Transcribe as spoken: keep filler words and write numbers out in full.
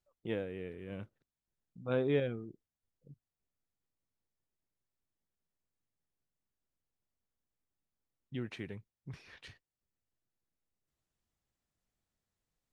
Yeah, yeah, yeah. But yeah, you were cheating.